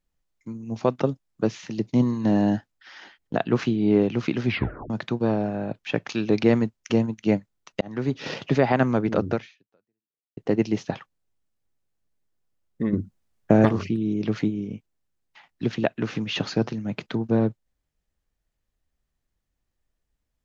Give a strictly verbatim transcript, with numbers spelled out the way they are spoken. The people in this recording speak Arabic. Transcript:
مفضل، بس الاتنين آه، لا، لوفي لوفي لوفي شو مكتوبة بشكل جامد جامد جامد. يعني لوفي لوفي أحيانا ما مم. بيتقدرش التقدير اللي يستاهله. مم. فاهمك. لوفي لوفي لوفي لا، لوفي من الشخصيات المكتوبة